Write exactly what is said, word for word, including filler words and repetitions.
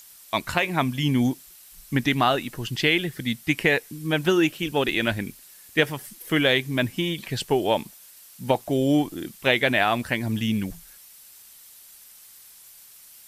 omkring ham lige nu, men det er meget i potentiale, fordi det kan, man ved ikke helt, hvor det ender hen. Derfor føler jeg ikke, at man helt kan spå om, hvor gode brikkerne er omkring ham lige nu.